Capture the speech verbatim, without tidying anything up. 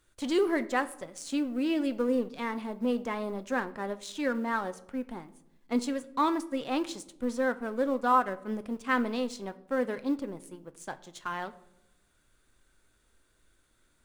To do her justice, she really believed Anne had made Diana drunk out of sheer malice prepense, and she was honestly anxious to preserve her little daughter from the contamination of further intimacy with such a child.